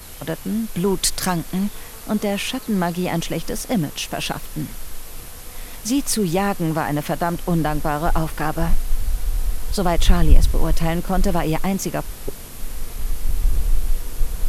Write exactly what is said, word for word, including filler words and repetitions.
Blut tranken und der Schattenmagie ein schlechtes Image verschafften. Sie zu jagen war eine verdammt undankbare Aufgabe. Soweit Charlie es beurteilen konnte, war ihr einziger